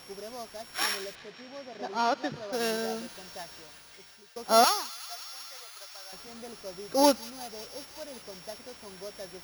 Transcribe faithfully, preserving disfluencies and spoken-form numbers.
cubrebocas con el objetivo de reducir la probabilidad de contagio. Explicó que el puente de propagación del COVID diecinueve es por el contacto con gotas de